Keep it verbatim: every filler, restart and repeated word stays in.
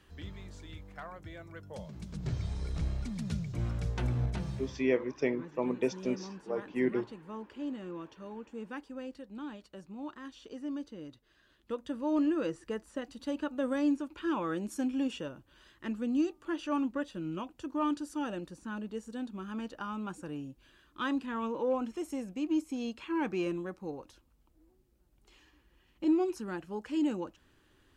B B C Caribbean Report. To see everything from a distance like you do. Volcano are told to evacuate at night as more ash is emitted. Doctor Vaughan Lewis gets set to take up the reins of power in Saint Lucia, and renewed pressure on Britain not to grant asylum to Saudi dissident Mohammed al-Masri. I'm Carol Orr, and this is B B C Caribbean Report. In Montserrat, volcano watch.